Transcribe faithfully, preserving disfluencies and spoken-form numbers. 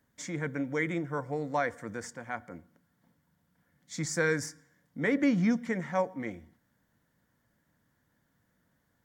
She had been waiting her whole life for this to happen. She says, maybe you can help me.